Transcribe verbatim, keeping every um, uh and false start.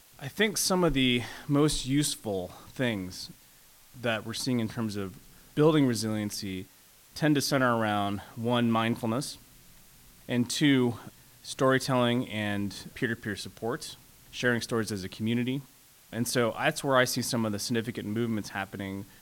I think some of the most useful things that we're seeing in terms of building resiliency tend to center around, one, mindfulness, and two, storytelling and peer-to-peer support, sharing stories as a community. And so that's where I see some of the significant movements happening